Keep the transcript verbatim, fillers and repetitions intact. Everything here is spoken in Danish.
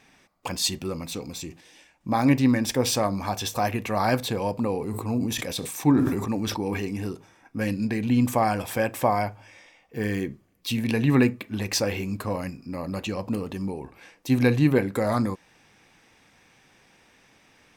princippet, om man så må sige. Mange af de mennesker, som har tilstrækkeligt drive til at opnå økonomisk, altså fuld økonomisk uafhængighed, hvad enten det er lean fire eller fat fire, øh, de vil alligevel ikke lægge sig i hængekøjen, når, når de opnår det mål. De vil alligevel gøre noget.